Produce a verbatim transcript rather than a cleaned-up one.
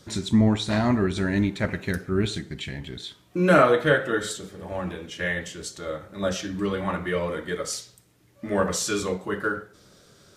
It's more sound, or is there any type of characteristic that changes? No, the characteristic of the horn didn't change, just uh, unless you really want to be able to get a, more of a sizzle quicker.